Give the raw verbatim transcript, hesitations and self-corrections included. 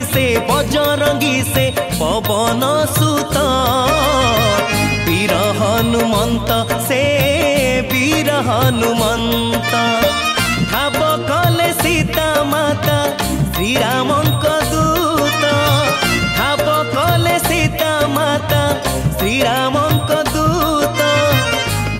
से बजरंगी से पवन सुत वीर हनुमंत से वीर हनुमंत ठाब कले सीता माता श्री रामंक दूत ठाब कले सीता माता श्री रामंक दूत